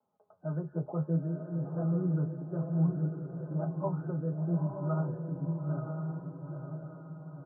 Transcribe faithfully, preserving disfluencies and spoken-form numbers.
Avec ce procédé, il s'amuse à superposer et à enchevêtrer les images et des fleurs.